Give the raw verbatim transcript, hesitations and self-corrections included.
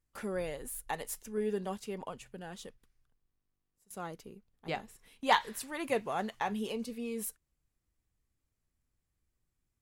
careers, and it's through the Nottingham Entrepreneurship Society, I yeah. guess. Yeah, it's a really good one. Um, he interviews